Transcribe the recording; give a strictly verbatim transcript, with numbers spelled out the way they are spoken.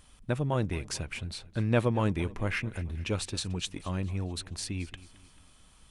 Never mind the exceptions, and never mind the oppression and injustice in which the Iron Heel was conceived.